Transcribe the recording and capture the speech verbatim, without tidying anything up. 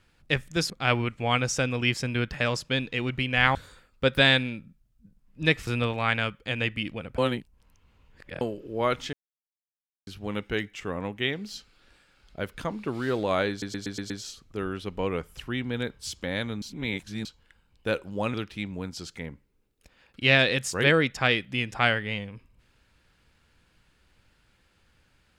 If this, I would want to send the Leafs into a tailspin, it would be now. But then Nick was into the lineup and they beat Winnipeg. Funny. Yeah. Watching these Winnipeg-Toronto games, I've come to realize is, is, is, is there's about a three-minute span in me that one other team wins this game. Yeah, it's right? very tight the entire game.